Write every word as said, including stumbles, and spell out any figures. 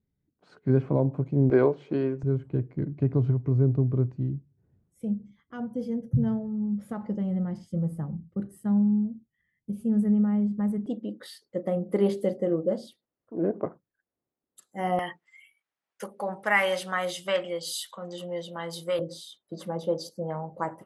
Se quiseres falar um pouquinho deles e dizer o que é que, o que é que eles representam para ti. Sim, há muita gente que não sabe que eu tenho animais de estimação, porque são, assim, os animais mais atípicos. Eu tenho três tartarugas. Epa. Uh, comprei as mais velhas quando os meus mais velhos, filhos mais velhos, tinham quatro